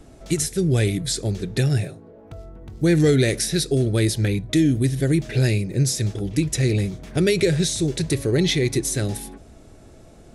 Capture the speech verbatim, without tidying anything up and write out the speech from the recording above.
It's the waves on the dial, where Rolex has always made do with very plain and simple detailing. Omega has sought to differentiate itself